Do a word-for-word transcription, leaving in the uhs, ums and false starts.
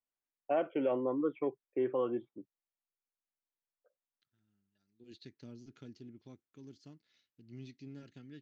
Her türlü anlamda çok keyif alabilirsin. Hımm, yani Logitech tarzı kaliteli bir kulaklık alırsan, müzik dinlerken bile